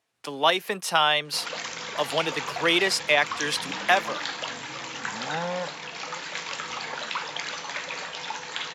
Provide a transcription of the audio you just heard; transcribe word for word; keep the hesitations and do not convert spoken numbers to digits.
the life and times of one of the greatest actors to ever